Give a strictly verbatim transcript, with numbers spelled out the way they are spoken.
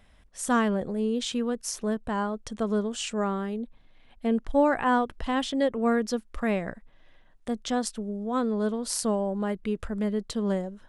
Silently she would slip out to the little shrine and pour out passionate words of prayer that just one little soul might be permitted to live.